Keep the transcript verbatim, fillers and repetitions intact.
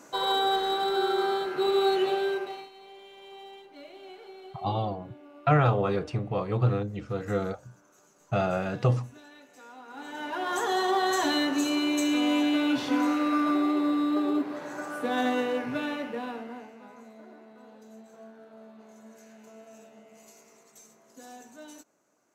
哦，当然我有听过，有可能你说的是呃豆腐。